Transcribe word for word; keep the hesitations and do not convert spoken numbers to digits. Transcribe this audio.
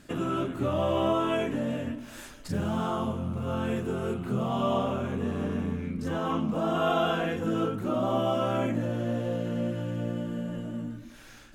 The garden, down by the garden, down by the garden.